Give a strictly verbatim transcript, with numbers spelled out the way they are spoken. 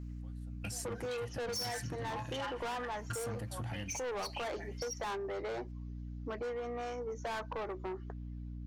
urwibutso rwa Kinasi rwamaze kubakwa igice cya mbere muri bine bizakorwa